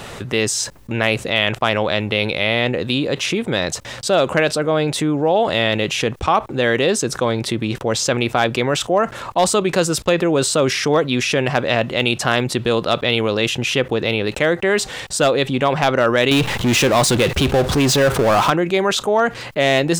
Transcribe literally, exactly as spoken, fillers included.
this ninth and final ending and the achievement. So credits are going to roll and it should pop. There it is. It's going to be for seventy-five gamer score. Also, because this playthrough was so short, you shouldn't have had any time to build up any relationship with any of the characters. So if you don't have it already, you should also get People Pleaser for one hundred gamer score. And this